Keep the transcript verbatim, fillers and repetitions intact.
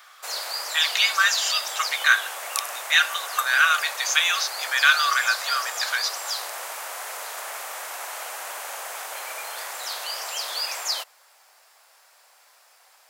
El clima es subtropical, con inviernos moderadamente fríos y veranos relativamente frescos.